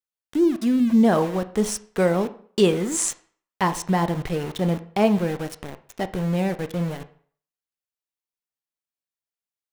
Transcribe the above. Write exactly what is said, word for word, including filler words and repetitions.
"Do you know what this girl is?" asked Madam Page in an angry whisper, stepping near Virginia.